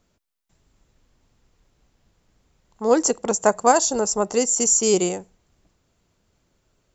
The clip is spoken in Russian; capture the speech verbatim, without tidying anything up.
мультик простоквашино смотреть все серии